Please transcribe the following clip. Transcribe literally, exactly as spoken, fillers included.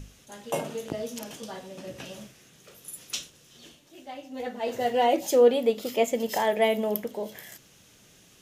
बाकी complete guys मैं आपको बाद में करती हूँ। गाइस मेरा भाई कर रहा है चोरी, देखिए कैसे निकाल रहा है नोट को।